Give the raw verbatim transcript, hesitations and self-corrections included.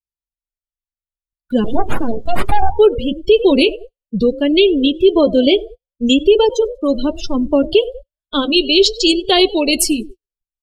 গ্রাহক সন্তুষ্টির উপর ভিত্তি করে দোকানের নীতি বদলের নেতিবাচক প্রভাব সম্পর্কে আমি বেশ চিন্তায় পড়েছি।